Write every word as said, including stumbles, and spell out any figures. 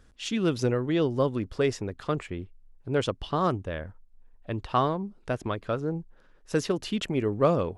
She lives in a real lovely place in the country, and there's a pond there. And Tom, that's my cousin, says he'll teach me to row.